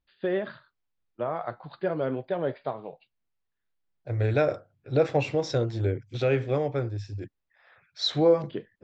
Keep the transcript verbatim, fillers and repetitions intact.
faire là à court terme et à long terme avec cet argent? Ah, mais là, là, franchement, c'est un dilemme. J'arrive vraiment pas à me décider. Soit Ok.